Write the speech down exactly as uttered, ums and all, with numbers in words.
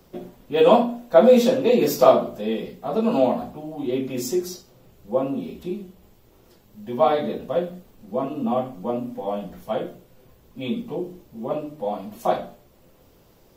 ಏನೋ ಕಮಿಷನ್ಗೆ ಎಷ್ಟಾಗುತ್ತೆ ಅದನ್ನು ನೋಡೋಣ. Two eighty six one eighty divided by one not one point five into one point five